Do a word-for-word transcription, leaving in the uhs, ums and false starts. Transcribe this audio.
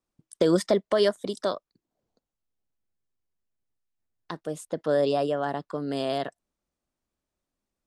¿Te gusta el pollo frito? Ah, pues te podría llevar a comer